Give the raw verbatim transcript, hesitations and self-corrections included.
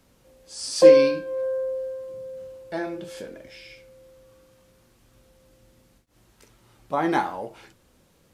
C, and finish. By now,